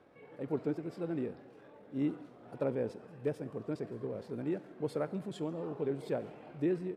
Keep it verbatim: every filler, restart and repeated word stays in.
a importância da cidadania. E, através dessa importância que eu dou à cidadania, mostrar como funciona o Poder Judiciário, desde